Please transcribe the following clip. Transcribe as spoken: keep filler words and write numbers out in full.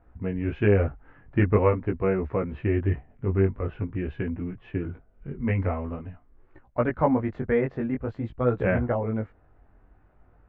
men jo ser det berømte brev fra den sjette november, som bliver sendt ud til minkavlerne. Og det kommer vi tilbage til, lige præcis brevet til ja. minkavlerne.